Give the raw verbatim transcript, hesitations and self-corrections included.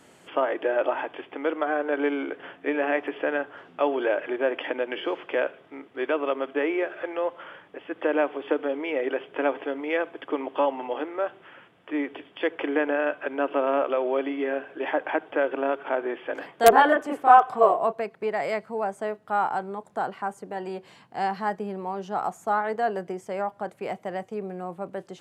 صاعدة راح تستمر معنا لنهاية السنة أو لا. لذلك احنا نشوف بنظرة مبدئية أنه ستة آلاف وسبعمائة إلى ستة آلاف وثمانمائة بتكون مقاومة مهمة تتشكل لنا النظرة الأولية حتى إغلاق هذه السنة. طيب هل اتفاق أوبك برأيك هو سيبقى النقطة الحاسمة لهذه الموجة الصاعدة الذي سيعقد في الثلاثين من نوفمبر